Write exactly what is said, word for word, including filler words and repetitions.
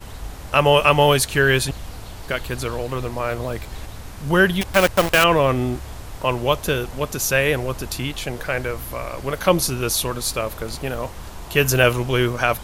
I'm I'm always curious. Got kids that are older than mine. Like, where do you kind of come down on on what to what to say and what to teach, and kind of uh, when it comes to this sort of stuff? Because you know, kids inevitably have